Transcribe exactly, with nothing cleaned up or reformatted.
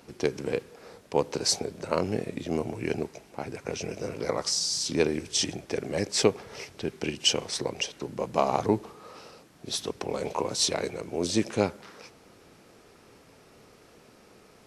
Te dve potresne drame imamo jednu, hajde da kažem, jedan relaksirajući intermeco, to je priča o Slomčetu Babaru, isto Polenkova sjajna muzika.